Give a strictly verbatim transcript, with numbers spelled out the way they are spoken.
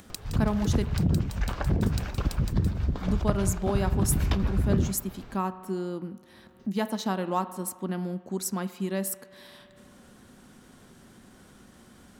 care au moștenit. După război a fost într-un fel justificat, viața și-a reluat, să spunem, un curs mai firesc.